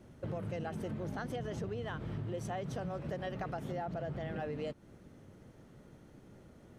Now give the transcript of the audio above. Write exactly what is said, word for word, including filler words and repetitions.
Porque las circunstancias de su vida les ha hecho no tener capacidad para tener una vivienda.